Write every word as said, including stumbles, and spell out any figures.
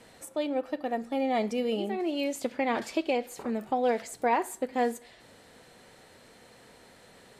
Explain real quick what I'm planning on doing. These I'm going to use to print out tickets from the Polar Express because